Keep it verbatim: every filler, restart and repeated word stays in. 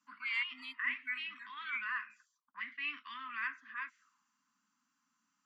I, I think all of us, I think all of us has